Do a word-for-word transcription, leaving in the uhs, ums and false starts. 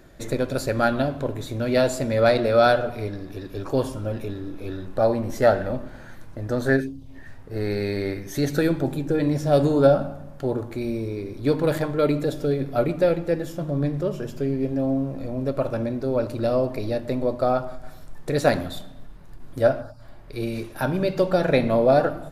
esta la otra semana, porque si no ya se me va a elevar el, el, el costo, ¿no? El, el- el pago inicial, ¿no? Entonces, eh, sí estoy un poquito en esa duda, porque yo, por ejemplo, ahorita estoy, ahorita, ahorita en estos momentos estoy viviendo un- en un departamento alquilado que ya tengo acá tres años, ¿ya? Eh, a mí me toca renovar